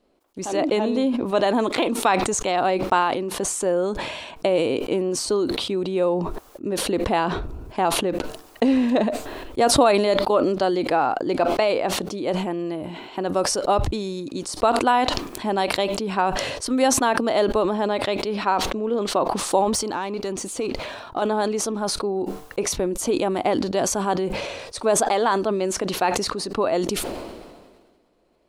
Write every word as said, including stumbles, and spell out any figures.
Vi ser han, endelig, han... hvordan han rent faktisk er, og ikke bare en facade af en sød cutio med flip her. Herflip. Jeg tror egentlig, at grunden, der ligger, ligger bag, er fordi, at han, øh, han er vokset op i, i et spotlight. Han har ikke rigtig har, som vi har snakket med albummet, han har ikke rigtig haft muligheden for at kunne forme sin egen identitet. Og når han ligesom har skulle eksperimentere med alt det der, så har det skulle være så alle andre mennesker, de faktisk kunne se på alle de